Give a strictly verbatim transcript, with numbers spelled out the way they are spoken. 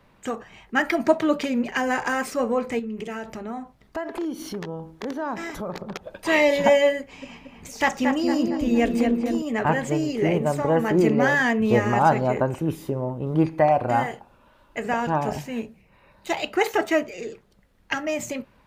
ma anche un popolo che im- alla- a sua volta è immigrato, no? Tantissimo, esatto. Cioè, le- Stati Uniti, Argentina, Brasile, Argentina, insomma, Brasile, Germania, cioè Germania, che... tantissimo, Inghilterra. eh, esatto, Cioè, sì. Cioè, e questo, cioè, eh, a me è sempre